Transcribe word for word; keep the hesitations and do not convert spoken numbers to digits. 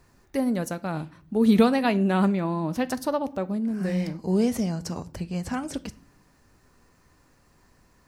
때는 여자가 뭐 이런 애가 있나 하며 살짝 쳐다봤다고 했는데. 아유, 오해세요. 저 되게 사랑스럽게